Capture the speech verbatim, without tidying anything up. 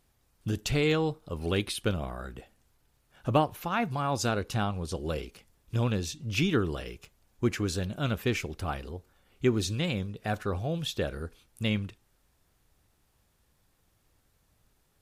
The Tale of Lake Spenard. About five miles out of town was a lake, known as Jeter Lake, which was an unofficial title. It was named after a homesteader named